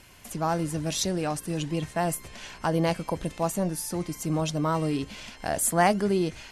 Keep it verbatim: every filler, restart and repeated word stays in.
festivali završili, ostao još Beer Fest, ali nekako pretpostavljam da su se utisci možda malo i uh, slegli.